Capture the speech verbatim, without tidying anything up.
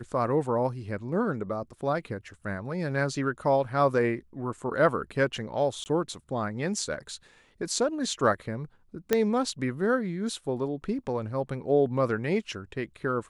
thought overall he had learned about the flycatcher family, and as he recalled how they were forever catching all sorts of flying insects, it suddenly struck him that they must be very useful little people in helping Old Mother Nature take care of